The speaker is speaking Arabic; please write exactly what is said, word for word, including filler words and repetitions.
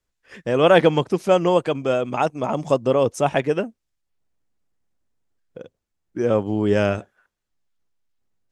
هي الورقه كان مكتوب فيها ان هو كان ب- معاه معاه مخدرات، صح كده؟ يا ابويا.